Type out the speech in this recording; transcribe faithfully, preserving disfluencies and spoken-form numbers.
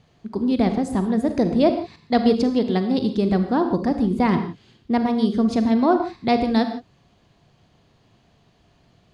cũng như đài phát sóng là rất cần thiết, đặc biệt trong việc lắng nghe ý kiến đóng góp của các thính giả. Năm hai nghìn không trăm hai mươi mốt, Đài Tiếng nói